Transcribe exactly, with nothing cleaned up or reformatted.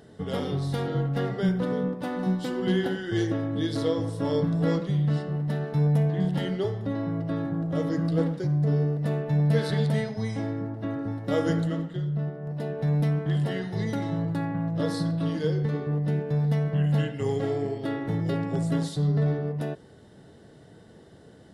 Place du maître, sous les huées des enfants prodiges. Il dit non avec la tête, mais il dit oui avec le cœur. Il dit oui à ce qu'il aime, il dit non au professeur.